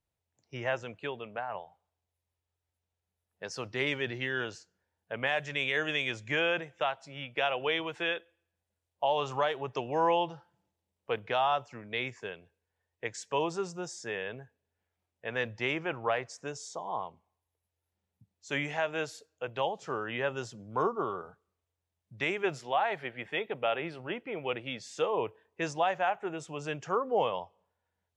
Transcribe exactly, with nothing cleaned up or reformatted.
he has him killed in battle. And so David here is imagining everything is good. He thought he got away with it. All is right with the world. But God, through Nathan, exposes the sin, and then David writes this psalm. So you have this adulterer, you have this murderer. David's life, if you think about it, he's reaping what he's sowed. His life after this was in turmoil.